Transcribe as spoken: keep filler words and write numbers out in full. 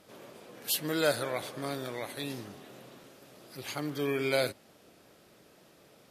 بسم الله الرحمن الرحيم. الحمد لله